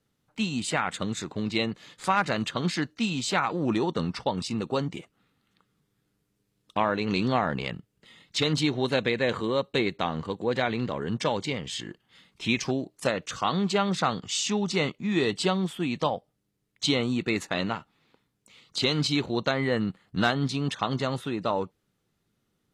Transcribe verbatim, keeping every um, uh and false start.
地下城市空间、发展城市地下物流等创新的观点。二零零二年，钱其虎在北戴河被党和国家领导人召见时，提出在长江上修建越江隧道，建议被采纳。钱其虎担任南京长江隧道